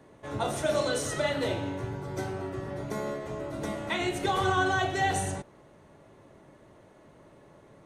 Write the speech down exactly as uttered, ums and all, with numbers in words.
of frivolous spending. And it's going on like this.